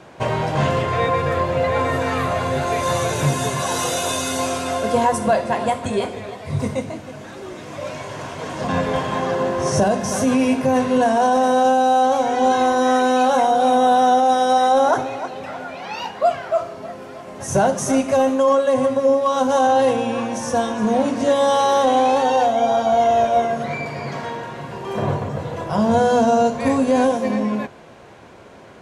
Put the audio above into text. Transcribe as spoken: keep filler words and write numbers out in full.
Okey, Has buat Kak Yati eh. Saksikanlah, saksikan olehmu wahai sang hujan, aku yang